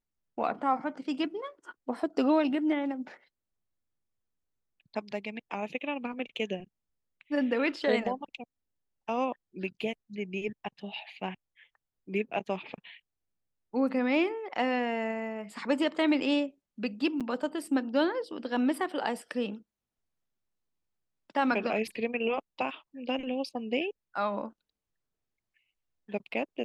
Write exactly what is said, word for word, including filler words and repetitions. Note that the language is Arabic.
واقطعه واحط فيه جبنه، واحط جوه الجبنه عنب. طب ده جميل على فكرة، انا بعمل كده. سندوتش عنب. وماما كان اه بجد بيبقى تحفة، بيبقى تحفة. وكمان آه صاحبتي بتعمل ايه، بتجيب بطاطس ماكدونالدز وتغمسها في الايس كريم بتاع في الايس ماكدونالدز. كريم اللي هو بتاعهم ده اللي هو ساندي. اه. ده بجد